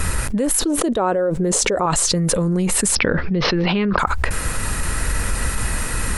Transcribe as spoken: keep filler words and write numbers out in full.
This was the daughter of Mister Austen's only sister, Missus Hancock.